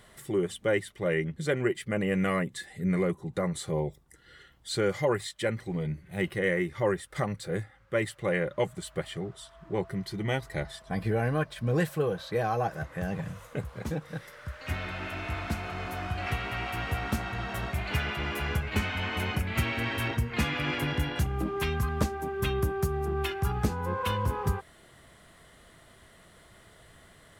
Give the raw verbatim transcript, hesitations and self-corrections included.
Fluous bass playing has enriched many a night in the local dance hall. Sir Horace Gentleman, aka Horace Panther, bass player of the Specials, welcome to the Mouthcast. Thank you very much. Mellifluous, yeah, I like that. Yeah, okay.